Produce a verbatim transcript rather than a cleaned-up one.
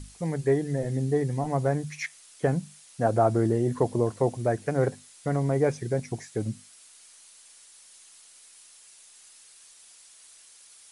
mı değil mi emin değilim ama ben küçükken ya daha böyle ilkokul, ortaokuldayken öğretmen olmayı gerçekten çok istiyordum.